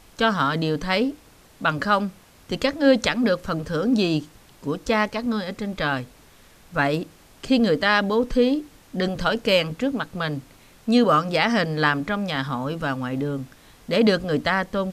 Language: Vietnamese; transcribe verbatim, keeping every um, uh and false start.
cho họ điều thấy, bằng không thì các ngươi chẳng được phần thưởng gì của cha các ngươi ở trên trời. Vậy, khi người ta bố thí, đừng thổi kèn trước mặt mình, như bọn giả hình làm trong nhà hội và ngoài đường, để được người ta tôn